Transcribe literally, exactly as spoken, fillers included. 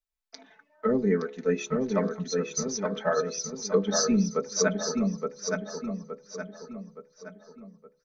Earlier regulation of telecom services and tariffs was overseen by the Central Government.